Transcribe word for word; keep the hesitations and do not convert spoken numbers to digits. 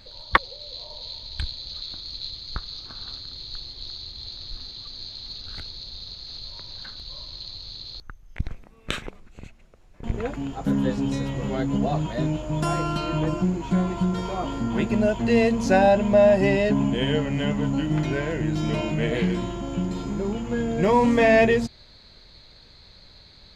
I've been fishing since before I could walk, man. Waking up dead inside of my head. Never, never do. There is no man. No man. No man is.